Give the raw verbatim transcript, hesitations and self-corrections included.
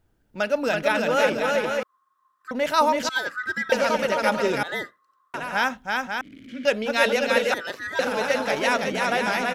มันก็เหมือนกันเลยคุณไม่เข้าห้องเป็นเข้ากิจกรรมอื่นฮะฮะเกิดมีงานเลี้ยงงานเลี้ยงไปเต้นไก่ย่างไก่ย่างได้ไหม